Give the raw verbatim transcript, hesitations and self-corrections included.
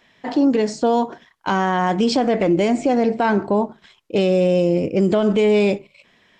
que ingresó a dicha dependencia del banco, eh, en donde